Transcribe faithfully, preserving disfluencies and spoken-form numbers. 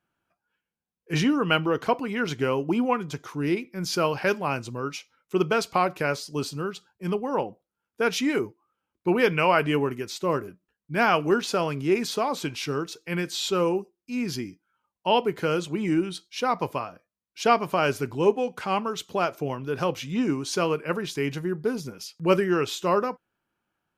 As you remember, a couple of years ago, we wanted to create and sell headlines merch for the best podcast listeners in the world. That's you. But we had no idea where to get started. Now we're selling Yay Sausage shirts, and it's so easy. All because we use Shopify. Shopify is the global commerce platform that helps you sell at every stage of your business. Whether you're a startup